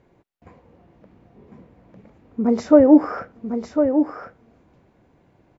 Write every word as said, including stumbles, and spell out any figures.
большой ух большой ух